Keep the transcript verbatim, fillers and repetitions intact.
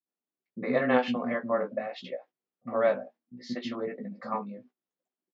The international airport of Bastia, Porretta, is situated in the commune.